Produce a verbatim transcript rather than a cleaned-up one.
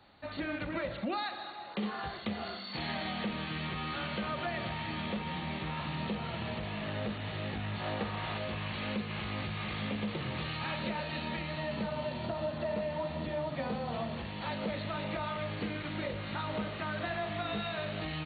To the bridge. What?